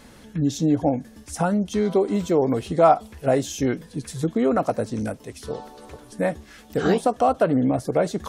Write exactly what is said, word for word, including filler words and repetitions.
西日本さんじゅうど以上の日が来週続くような形になってきそうということですね。で、はい、大阪あたり見ますと来週火